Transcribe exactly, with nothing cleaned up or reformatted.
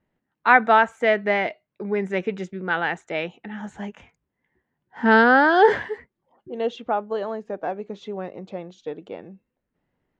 our boss said that Wednesday could just be my last day. And I was like, huh? You know, she probably only said that because she went and changed it again.